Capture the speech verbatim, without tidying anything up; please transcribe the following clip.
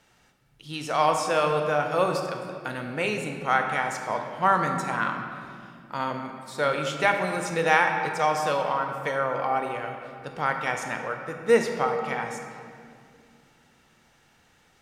He's also the host of an amazing podcast called Harmontown. Um, so you should definitely listen to that. It's also on Feral Audio, the podcast network that this podcast